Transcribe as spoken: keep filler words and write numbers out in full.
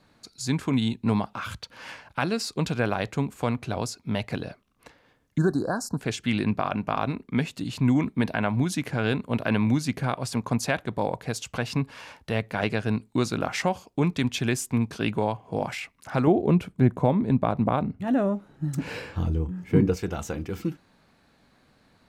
Sinfonie Nummer acht. Alles unter der Leitung von Klaus Mäkelä. Über die ersten Festspiele in Baden-Baden möchte ich nun mit einer Musikerin und einem Musiker aus dem Konzertgebauorchester sprechen, der Geigerin Ursula Schoch und dem Cellisten Gregor Horsch. Hallo und willkommen in Baden-Baden. Hallo. Hallo, schön, dass wir da sein dürfen.